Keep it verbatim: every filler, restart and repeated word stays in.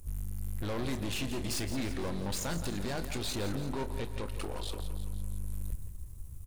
Lolly decide di seguirlo nonostante il viaggio sia lungo e tortuoso.